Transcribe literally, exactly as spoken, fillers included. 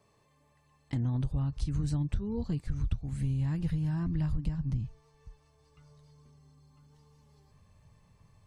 Un endroit qui vous entoure et que vous trouvez agréable à regarder.